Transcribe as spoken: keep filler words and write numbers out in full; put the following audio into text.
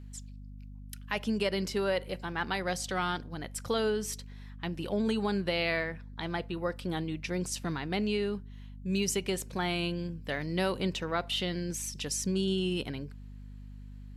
I can get into it if I'm at my restaurant when it's closed. I'm the only one there. I might be working on new drinks for my menu. Music is playing. There are no interruptions, just me and